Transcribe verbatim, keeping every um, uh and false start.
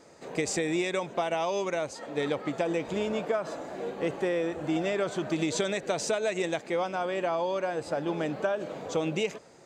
que se dieron para obras del Hospital de Clínicas. Este dinero se utilizó en estas salas y en las que van a ver ahora de salud mental. Son diez